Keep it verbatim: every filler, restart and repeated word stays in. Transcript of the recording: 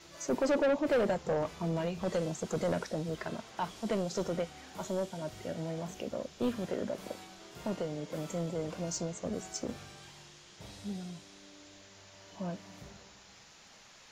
そこそこのホテルだとあんまりホテルの外出なくてもいいかな。あ、ホテルの外で遊ぼうかなって思いますけど、いいホテルだとホテルにいても全然楽しめそうですし。うん、はい。